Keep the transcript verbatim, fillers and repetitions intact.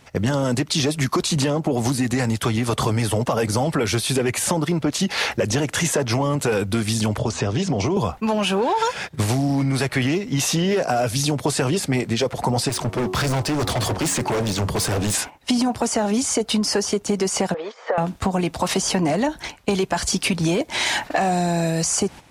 Eh bien, des petits gestes du quotidien pour vous aider à nettoyer votre maison, par exemple. Je suis avec Sandrine Petit, la directrice adjointe de Vision Pro Service. Bonjour. Bonjour. Vous nous accueillez ici à Vision Pro Service, mais déjà pour commencer, est-ce qu'on peut présenter votre entreprise? C'est quoi Vision Pro Service? Vision Pro Service, c'est une société de services pour les professionnels et les particuliers. Euh, c'est